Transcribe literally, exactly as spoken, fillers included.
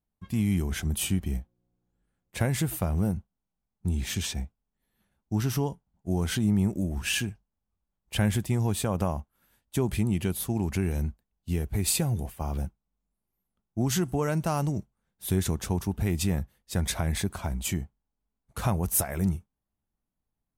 地狱有什么区别？禅师反问，你是谁？武士说，我是一名武士。禅师听后笑道，就凭你这粗鲁之人，也配向我发问？武士勃然大怒，随手抽出佩剑向禅师砍去，看我宰了你。